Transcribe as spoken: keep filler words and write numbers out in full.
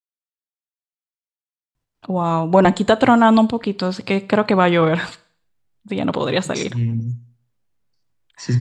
Wow. Bueno, aquí está tronando un poquito, así que creo que va a llover. Así ya no podría salir. Sí, sí,